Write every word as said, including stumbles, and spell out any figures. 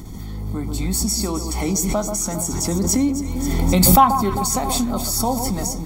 reduces your taste bud sensitivity. In fact, your perception of saltiness